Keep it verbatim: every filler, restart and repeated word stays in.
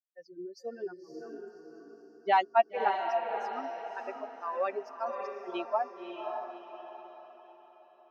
No es solo la fauna única. Ya el Parque de la Conservación ha reportado varios casos, al igual